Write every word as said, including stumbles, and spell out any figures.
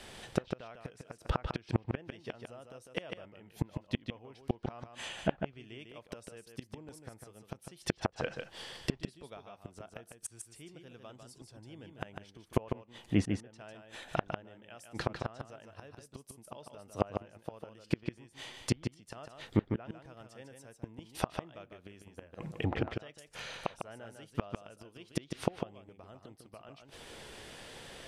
das stärker ist als praktisch notwendig ansah, dass er beim Impfen auf die Überholspur kam, ein Privileg, auf das selbst die Bundeskanzlerin verzichtet hatte. Der Duisburger Hafen sei als systemrelevantes Unternehmen eingestuft worden, ließ es mitteilen, alleine im ersten Quartal sei ein halbes Dutzend Auslandsreisen erforderlich gewesen, die, Zitat, mit langen Quarantänezeiten nicht vereinbar gewesen wären. Im Klartext, aus seiner Sicht war es also richtig, vorrangige Behandlung zu beanspruchen.